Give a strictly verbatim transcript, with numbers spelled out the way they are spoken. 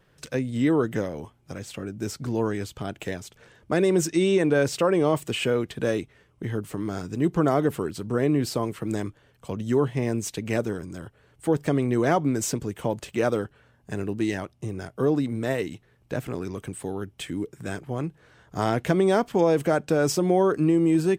A year ago that I started this glorious podcast. My name is E, and uh, starting off the show today, we heard from uh, the New Pornographers, a brand new song from them called Your Hands Together, and their forthcoming new album is simply called Together, and it'll be out in uh, early May. Definitely looking forward to that one. Uh, coming up, well, I've got uh, some more new music